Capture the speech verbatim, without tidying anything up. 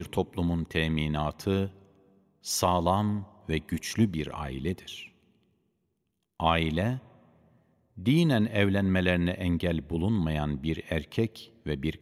toplumun teminatı, sağlam ve güçlü bir ailedir. Aile, dinen evlenmelerine engel bulunmayan bir erkek ve bir